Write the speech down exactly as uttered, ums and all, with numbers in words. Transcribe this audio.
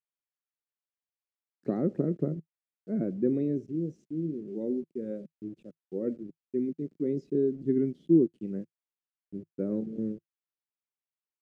Claro, claro, claro. É, de manhãzinha, assim, logo que a gente acorda, tem muita influência do Rio Grande do Sul aqui, né. Então